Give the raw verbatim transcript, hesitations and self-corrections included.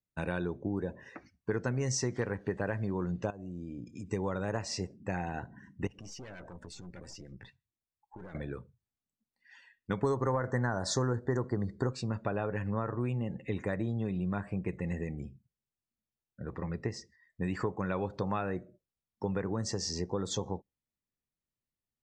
hará locura, pero también sé que respetarás mi voluntad y, y te guardarás esta desquiciada confesión para siempre. Júramelo. No puedo probarte nada, solo espero que mis próximas palabras no arruinen el cariño y la imagen que tenés de mí. ¿Me lo prometés?, me dijo con la voz tomada y con vergüenza se secó los ojos.